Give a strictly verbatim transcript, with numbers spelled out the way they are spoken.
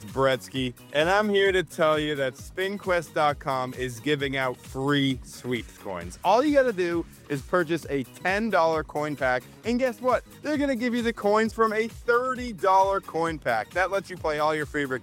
Bretsky, and I'm here to tell you that spin quest dot com is giving out free sweeps coins. All you gotta do is purchase a ten dollar coin pack, and guess what? They're gonna give you the coins from a thirty dollar coin pack. That lets you play all your favorite